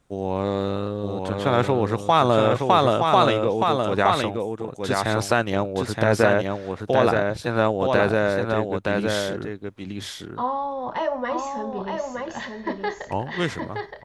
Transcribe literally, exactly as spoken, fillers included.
我准确来说，我是换了换了换了一个换了国家生活。之前三年我是待在波兰，现在我待在现在我待在这个比利时。哦，哎，我蛮喜欢比利时的。哦，为什么？